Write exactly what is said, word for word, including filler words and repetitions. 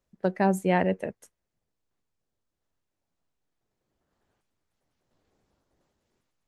Mutlaka ziyaret et.